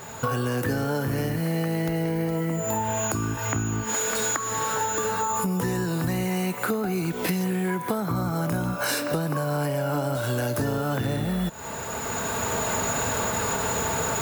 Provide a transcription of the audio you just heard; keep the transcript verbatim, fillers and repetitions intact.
लगा है दिल ने कोई फिर बहाना बनाया, लगा है